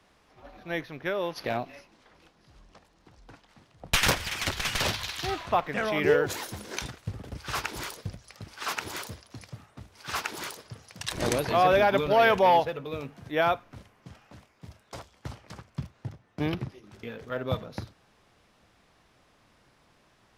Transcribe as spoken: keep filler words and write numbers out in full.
Snake some kills. Scout. You fucking They're cheater. Was it? Oh, they got deployable. Hit a balloon. Yep. Hmm? Yeah, right above us.